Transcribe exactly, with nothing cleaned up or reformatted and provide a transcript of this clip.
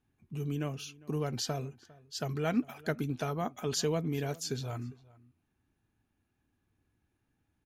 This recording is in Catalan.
lluminós, provençal, semblant al que pintava el seu admirat Cézanne.